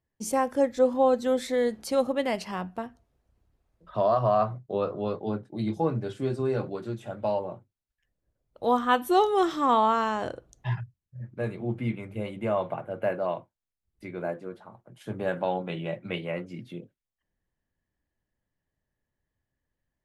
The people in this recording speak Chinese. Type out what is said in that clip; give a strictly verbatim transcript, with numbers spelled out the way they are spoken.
你下课之后就是请我喝杯奶茶吧。好啊，好啊，我我我我以后你的数学作业我就全包了。哇，这么好啊！那你务必明天一定要把他带到这个篮球场，顺便帮我美言美言几句。